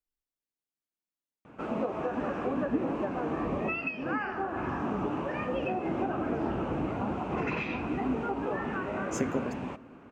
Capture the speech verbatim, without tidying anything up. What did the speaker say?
Se come.